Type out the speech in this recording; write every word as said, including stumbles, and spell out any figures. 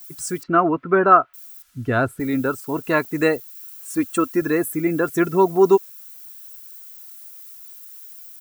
Light ಸ್ವಿಚ್ನ ಒತ್ತಬೇಡ. Gas cylinder ಸೋರ್ಕೆ ಆಗ್ತಿದೆ. Switch ಒತ್ತಿದ್ರೆ cylinder ಸಿಡ್ದು ಹೋಗ್ಬೋದು.